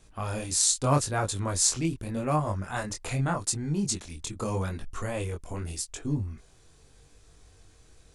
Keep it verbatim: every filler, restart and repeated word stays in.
I started out of my sleep in alarm and came out immediately to go and pray upon his tomb.